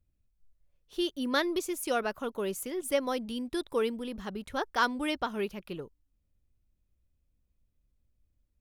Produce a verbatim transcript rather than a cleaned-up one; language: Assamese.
সি ইমান বেছি চিঞৰ বাখৰ কৰিছিল যে মই দিনটোত কৰিম বুলি ভাবি থোৱা কামবোৰেই পাহৰি থাকিলোঁ।